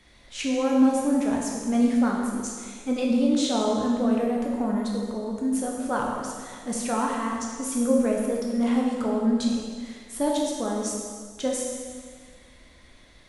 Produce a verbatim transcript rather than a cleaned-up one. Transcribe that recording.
She wore a muslin dress with many flounces, an Indian shawl embroidered at the corners with gold and silk flowers, a straw hat, a single bracelet, and a heavy golden chain, such as was just